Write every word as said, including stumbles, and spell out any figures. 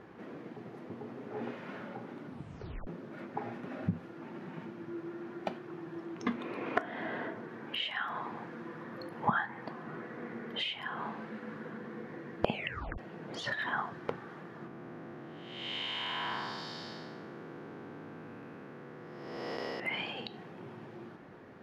Shell one, shell schelp.